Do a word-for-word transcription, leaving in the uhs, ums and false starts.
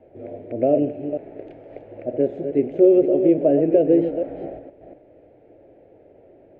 Und dann hat es den Service auf jeden Fall hinter sich.